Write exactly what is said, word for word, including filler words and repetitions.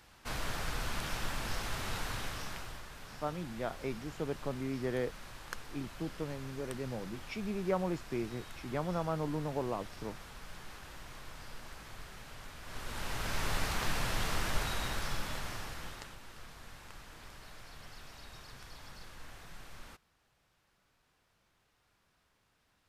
famiglia e giusto per condividere il tutto nel migliore dei modi ci dividiamo le spese, ci diamo una mano l'uno con l'altro.